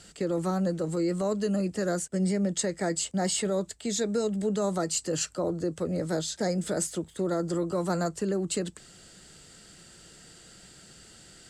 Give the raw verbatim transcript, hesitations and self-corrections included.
kierowany do wojewody. No i teraz będziemy czekać na środki, żeby odbudować te szkody, ponieważ ta infrastruktura drogowa na tyle ucierpiała.